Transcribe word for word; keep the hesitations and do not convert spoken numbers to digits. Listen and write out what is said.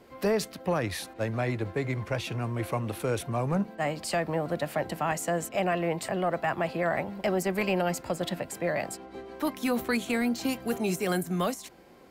There's the place. They made a big impression on me from the first moment. They showed me all the different devices and I learned a lot about my hearing. It was a really nice, positive experience. Book your free hearing check with New Zealand's most